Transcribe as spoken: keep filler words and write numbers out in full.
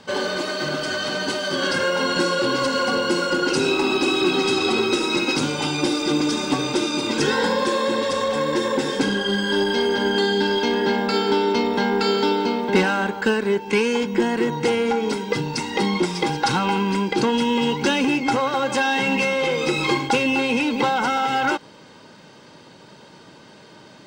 करते करते हम तुम कहीं खो जाएंगे इन्हीं बहारों